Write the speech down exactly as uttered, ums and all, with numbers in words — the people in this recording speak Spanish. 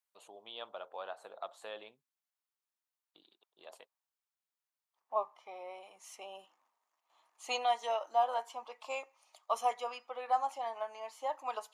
consumían para poder hacer upselling y, y así. Ok, sí. Sí, no, yo la verdad siempre que, o sea, yo vi programación en la universidad como en los